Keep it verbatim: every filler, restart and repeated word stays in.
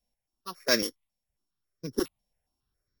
確かに。